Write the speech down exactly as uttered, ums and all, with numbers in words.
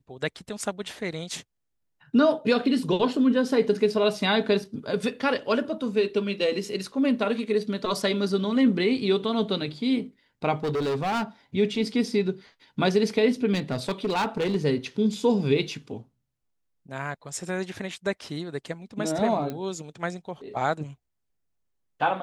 Pô, daqui tem um sabor diferente. Não, pior que eles gostam muito de açaí, tanto que eles falaram assim, ah, eu quero... exp- Cara, olha pra tu ver, ter uma ideia, eles, eles comentaram que queriam experimentar o açaí, mas eu não lembrei, e eu tô anotando aqui pra poder levar, e eu tinha esquecido. Mas eles querem experimentar, só que lá pra eles é tipo um sorvete, pô. Ah, com certeza é diferente daqui. O daqui é muito mais Não, cremoso, muito mais encorpado. cara,